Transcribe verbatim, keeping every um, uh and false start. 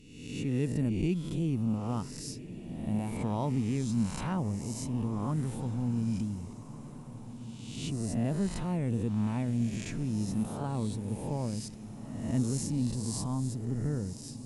Lived in a big cave in the rocks, and after all the years in the tower, it seemed a wonderful home indeed. She was never tired of admiring the trees and flowers of the forest, and listening to the songs of the birds.